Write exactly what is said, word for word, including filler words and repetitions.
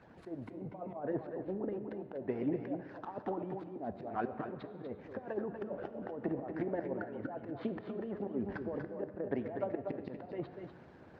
Din palmares unei grupe de elită a Poliției Naționale franceze, care luptă împotriva crimei organizate și terorismului, vorbind despre Brigada de Cercetare